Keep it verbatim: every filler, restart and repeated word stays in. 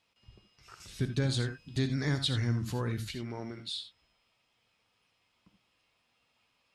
The desert didn't answer him for a few moments.